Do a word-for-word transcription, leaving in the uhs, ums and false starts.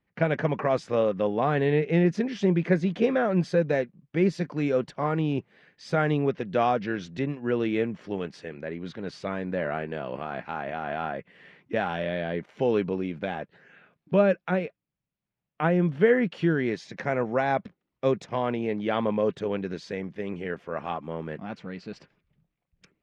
kind of come across the, the line. And, it, and it's interesting because he came out and said that basically Ohtani signing with the Dodgers didn't really influence him, that he was going to sign there. I know. Hi, hi, hi, hi. Yeah, I, I fully believe that. But I, I am very curious to kind of wrap Ohtani and Yamamoto into the same thing here for a hot moment. Well, that's racist.